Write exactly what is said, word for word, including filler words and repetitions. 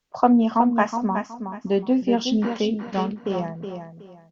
Premier embrassement de deux virginités dans le péage.